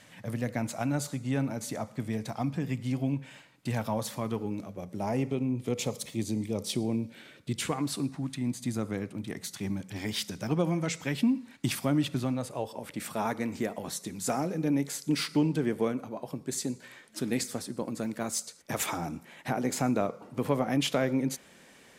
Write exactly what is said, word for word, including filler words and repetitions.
Er will ja ganz anders regieren als die abgewählte Ampelregierung. Die Herausforderungen aber bleiben: Wirtschaftskrise, Migration, die Trumps und Putins dieser Welt und die extreme Rechte. Darüber wollen wir sprechen. Ich freue mich besonders auch auf die Fragen hier aus dem Saal in der nächsten Stunde. Wir wollen aber auch ein bisschen zunächst was über unseren Gast erfahren. Herr Alexander, bevor wir einsteigen ins